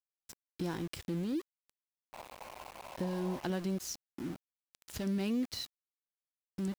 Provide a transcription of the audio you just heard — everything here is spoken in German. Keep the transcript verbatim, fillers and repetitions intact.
ja ein Krimi. Ähm, allerdings vermengt mit